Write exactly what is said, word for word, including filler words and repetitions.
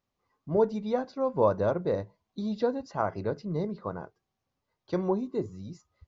مدیریت را وادار به ایجاد تغییراتی نمی‌کند که محیط زیست